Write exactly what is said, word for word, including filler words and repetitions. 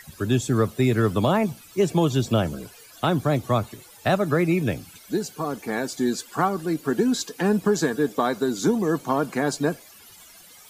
Producer of Theater of the Mind is Moses Neimer. I'm Frank Proctor. Have a great evening. This podcast is proudly produced and presented by the Zoomer Podcast Network.